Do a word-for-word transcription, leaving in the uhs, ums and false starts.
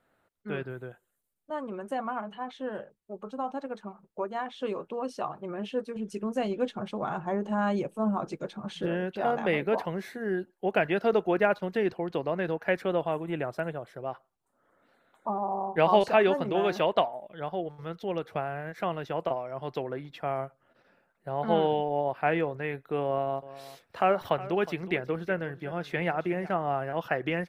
对嗯，对对。那你们在马耳他是，我不知道它这个城国家是有多小，你们是就是集中在一个城市玩，还是它也分好几个城市呃，这样它每个来回逛？城市，我感觉它的国家从这一头走到那头，开车的话，估计两三个小时吧。哦，然后它好小。有很多个那你们，小岛，然后我们坐了船上了小岛，然后走了一圈儿，然嗯后还有那个，它很多景点都是在那儿，比方悬崖边上啊，然后海边